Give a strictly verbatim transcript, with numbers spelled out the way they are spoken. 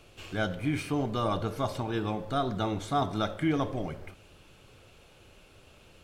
Là-dessus sonda de façon horizontale dans le sens de la queue à la pointe.